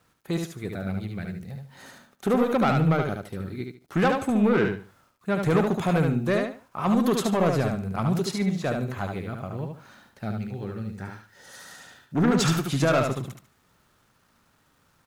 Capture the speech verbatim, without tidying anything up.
페이스북에다 남긴 말인데요. 들어보니까 맞는 말 같아요. 이게 불량품을 그냥 대놓고 파는데 아무도 처벌하지 않는, 아무도 책임지지 않는 가게가 바로 대한민국 언론이다. 물론 저도 기자라서 좀